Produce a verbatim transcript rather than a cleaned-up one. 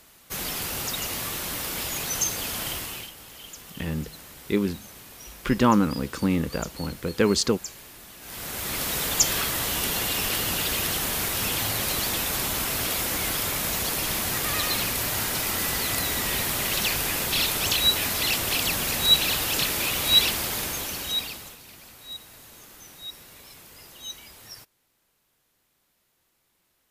And it was predominantly clean at that point, but there was still